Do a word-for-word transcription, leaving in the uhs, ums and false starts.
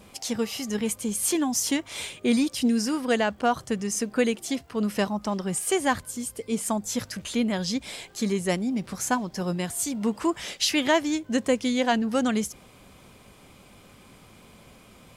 qui refuse de rester silencieux. Élie, tu nous ouvres la porte de ce collectif pour nous faire entendre ces artistes et sentir toute l'énergie qui les anime. Et pour ça, on te remercie beaucoup. Je suis ravie de t'accueillir à nouveau dans les